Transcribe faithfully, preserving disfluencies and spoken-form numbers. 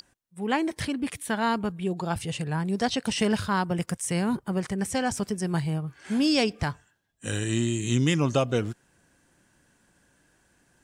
ואולי נתחיל בקצרה בביוגרפיה שלה. אני יודעת שקשה לך בלקצר, אבל תנסה לעשות את זה מהר. מי היא הייתה? היא, היא מי נולדה ב...